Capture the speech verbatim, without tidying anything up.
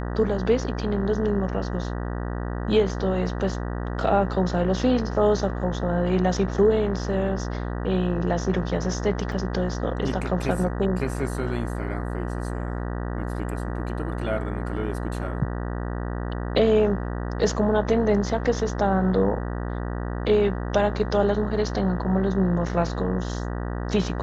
tú las ves y tienen los mismos rasgos. Y esto es pues a causa de los filtros, a causa de las influencers, eh, las cirugías estéticas y todo esto ¿Y está qué, qué es, causando que... qué es eso de Instagram Face? O sea, ¿me explicas un poquito? Porque la verdad nunca lo había escuchado. eh, es como una tendencia que se está dando eh, para que todas las mujeres tengan como los mismos rasgos físicos.